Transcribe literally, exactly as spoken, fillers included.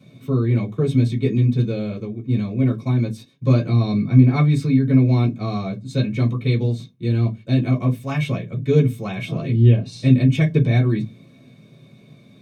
for, you know, Christmas, you're getting into the, the you know, winter climates. But, um, I mean, obviously you're going to want uh, a set of jumper cables, you know, and a, a flashlight, a good flashlight. Uh, yes. And, and check the batteries.